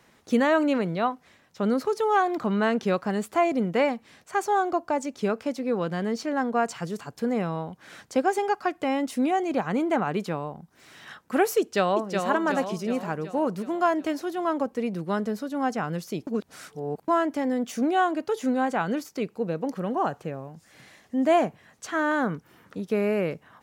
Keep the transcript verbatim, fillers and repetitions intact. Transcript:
기나영님은요. 저는 소중한 것만 기억하는 스타일인데 사소한 것까지 기억해주길 원하는 신랑과 자주 다투네요. 제가 생각할 땐 중요한 일이 아닌데 말이죠. 그럴 수 있죠. 있죠. 사람마다 있죠. 기준이 있죠. 다르고 있죠. 누군가한테는 소중한 것들이 누구한테는 소중하지 않을 수 있고 누구한테는 중요한 게 또 중요하지 않을 수도 있고 매번 그런 것 같아요. 근데 참 이게